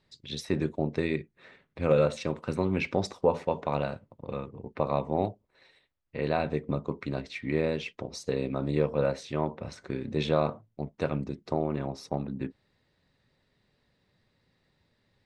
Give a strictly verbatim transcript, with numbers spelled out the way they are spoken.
J'essaie de compter mes relations présentes, mais je pense trois fois par là, euh, auparavant. Et là, avec ma copine actuelle, je pense que c'est ma meilleure relation parce que déjà, en termes de temps, on est ensemble